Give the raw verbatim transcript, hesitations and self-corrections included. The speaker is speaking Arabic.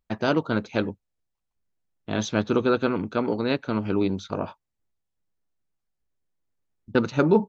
سمعتها له كانت حلوة. يعني سمعت له كده كانوا كام أغنية كانوا حلوين بصراحة. أنت بتحبه؟